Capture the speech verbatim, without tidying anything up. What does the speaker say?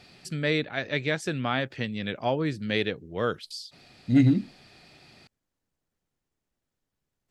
It's made, I, I guess, in my opinion, it always made it worse. Mm-hmm.